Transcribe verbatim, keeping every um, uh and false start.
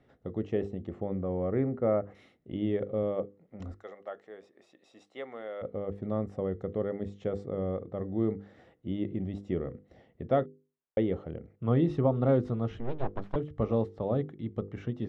как участники фондового рынка и, скажем так, системы финансовой, в которой мы сейчас торгуем и инвестируем. Итак, поехали. Но если вам нравятся наши видео, поставьте, пожалуйста, лайк и подпишитесь